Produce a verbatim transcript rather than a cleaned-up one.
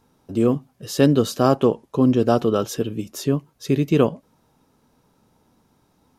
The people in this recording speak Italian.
Dio, essendo stato congedato dal servizio, si ritirò.